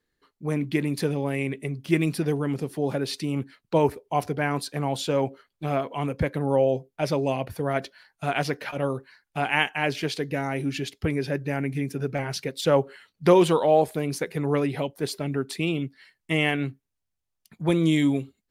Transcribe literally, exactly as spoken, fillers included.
when getting to the lane and getting to the rim with a full head of steam, both off the bounce and also uh, on the pick and roll, as a lob threat, uh, as a cutter, uh, a- as just a guy who's just putting his head down and getting to the basket. So those are all things that can really help this Thunder team. And when you